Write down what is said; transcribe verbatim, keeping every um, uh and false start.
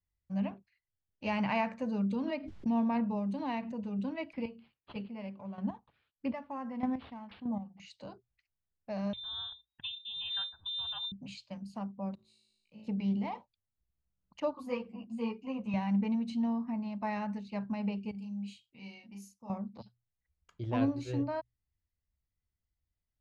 sanırım. Yani ayakta durduğun ve normal board'un ayakta durduğun ve kürek çekilerek olanı. Bir defa deneme şansım olmuştu. Ee, gitmiştim support ekibiyle. Çok zevkli, zevkliydi yani. Benim için o hani bayağıdır yapmayı beklediğim bir, e, bir spordu. Onun İleride de dışında